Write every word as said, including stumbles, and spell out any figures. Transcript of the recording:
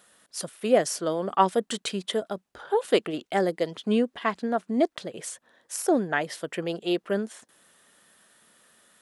Sophia Sloane offered to teach her a perfectly elegant new pattern of knit lace, so nice for trimming aprons.